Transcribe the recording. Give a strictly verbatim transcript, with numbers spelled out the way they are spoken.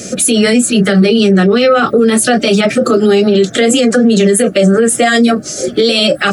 subsidio distrital de vivienda nueva, una estrategia que con nueve mil trescientos millones de pesos este año le